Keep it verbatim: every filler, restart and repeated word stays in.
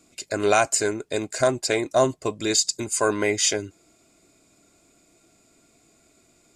and Latin and contain unpublished information.